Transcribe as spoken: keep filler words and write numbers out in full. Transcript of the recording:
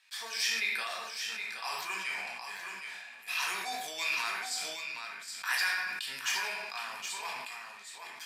풀어주십니까? 풀어주십니까? 아 그럼요. 아 그럼요. 바르고 고운 말을 고운 말을 아작 김초롱 아나운서와 함께